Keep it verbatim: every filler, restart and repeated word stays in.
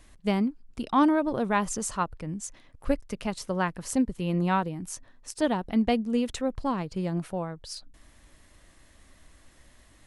Then, the Honorable Erastus Hopkins, quick to catch the lack of sympathy in the audience, stood up and begged leave to reply to young Forbes.